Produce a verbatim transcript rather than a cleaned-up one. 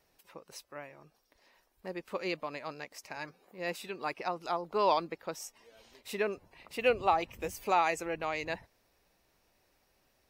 put the spray on. Maybe put ear bonnet on next time. Yeah, she doesn't like it. I'll I'll go on because she don't she don't like there's flies are annoying her.